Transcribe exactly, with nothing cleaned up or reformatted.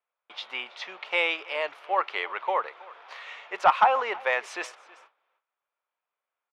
H D, two K, and four K recording. It's a highly advanced system